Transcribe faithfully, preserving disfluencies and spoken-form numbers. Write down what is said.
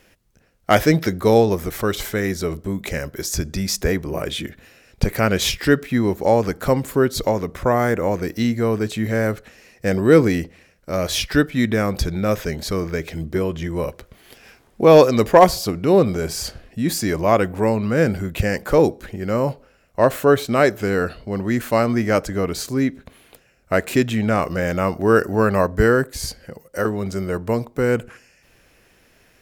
I think the goal of the first phase of boot camp is to destabilize you, to kind of strip you of all the comforts, all the pride, all the ego that you have, and really uh, strip you down to nothing so that they can build you up. Well, in the process of doing this, you see a lot of grown men who can't cope, you know? Our first night there, when we finally got to go to sleep, I kid you not, man, I'm, we're, we're in our barracks. Everyone's in their bunk bed.